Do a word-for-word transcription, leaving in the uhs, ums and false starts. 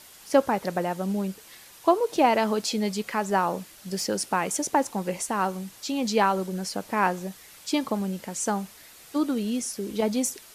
Seu pai trabalhava muito? Como que era a rotina de casal dos seus pais? Seus pais conversavam? Tinha diálogo na sua casa? Tinha comunicação? Tudo isso já diz